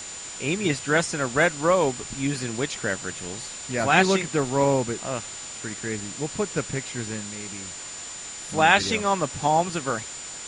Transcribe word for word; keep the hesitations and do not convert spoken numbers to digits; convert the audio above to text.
Amy is dressed in a red robe used in witchcraft rituals. Yeah, Flashing, if you look at the robe, it, uh, it's pretty crazy. We'll put the pictures in maybe. Flashing on the palms of her